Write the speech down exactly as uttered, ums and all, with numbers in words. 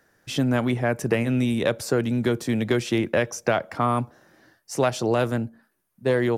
that we had today in the episode. You can go to negotiate x dot com slash eleven. There you'll